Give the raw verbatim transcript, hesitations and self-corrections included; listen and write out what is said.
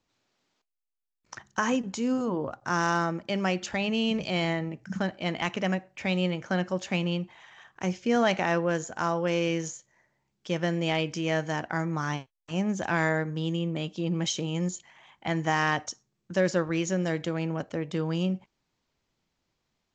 I do. Um, in my training and cl- in academic training and clinical training, I feel like I was always given the idea that our minds are meaning-making machines and that there's a reason they're doing what they're doing.